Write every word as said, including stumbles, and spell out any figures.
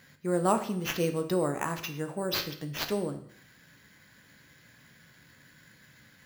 You are locking the stable door after your horse has been stolen.